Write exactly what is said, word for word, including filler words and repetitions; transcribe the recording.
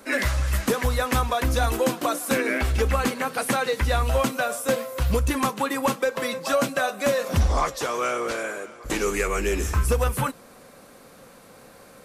Yamuyangamba jango mpase Yebali nakasale jango ndase Mutima guli wa baby John Dage Acha wewe Bino vya manene Zewe mfuni